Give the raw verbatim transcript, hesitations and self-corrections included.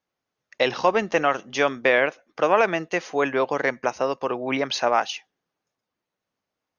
El joven tenor John Baird probablemente fue luego reemplazado por William Savage.